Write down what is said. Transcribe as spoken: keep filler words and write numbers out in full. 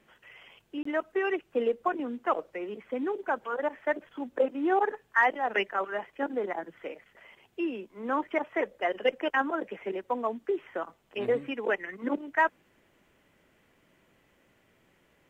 Y lo peor es que le pone un tope, dice, nunca podrá ser superior a la recaudación del ANSES. Y no se acepta el reclamo de que se le ponga un piso. Es uh-huh. decir, bueno, nunca